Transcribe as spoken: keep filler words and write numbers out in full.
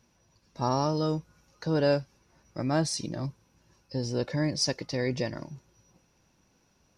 Paolo Coda Ramusino is the current Secretary General.